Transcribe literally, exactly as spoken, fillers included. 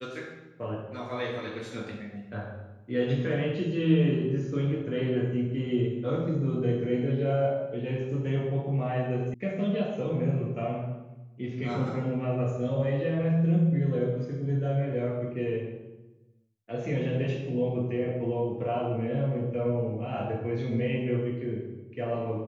Outra... Fala aí. Não, falei, falei, continua, terminei. É. E é diferente de, de swing trade, assim, que antes do day trade eu já, eu já estudei um pouco mais, assim, questão de ação mesmo, tal, né? E fiquei Aham. comprando umas ação, aí já é mais tranquilo, aí eu consigo lidar melhor, porque, assim, eu já deixo pro longo tempo, longo prazo mesmo, então, ah, depois de um mês eu vi que, que ela